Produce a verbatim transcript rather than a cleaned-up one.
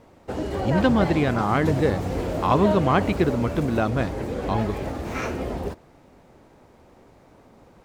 இந்த மாதிரியான ஆளுங்க அவங்க மாட்டிக்கிறது மட்டும் இல்லாம அவங்க